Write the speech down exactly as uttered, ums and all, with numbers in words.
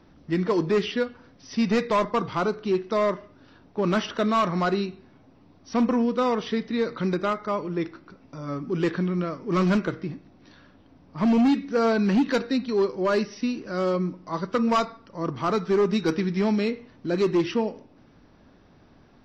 जिनका उद्देश्य सीधे तौर पर भारत की एकता और को नष्ट करना और हमारी संप्रभुता और क्षेत्रीय अखंडता का उल्लेख उल्लेखन उल्लंघन करती है। हम उम्मीद नहीं करते कि ओआईसी आतंकवाद और भारत विरोधी गतिविधियों में लगे देशों